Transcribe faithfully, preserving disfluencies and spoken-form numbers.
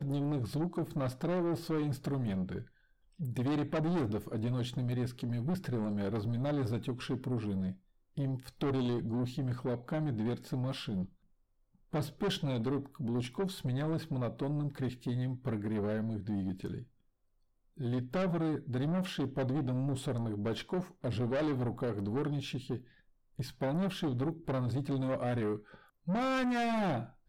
дневных звуков настраивал свои инструменты. Двери подъездов одиночными резкими выстрелами разминали затекшие пружины. Им вторили глухими хлопками дверцы машин. Поспешная дробь каблучков сменялась монотонным кряхтением прогреваемых двигателей. Литавры, дремавшие под видом мусорных бачков, оживали в руках дворничихи, исполнявшей вдруг пронзительную арию «Маня!».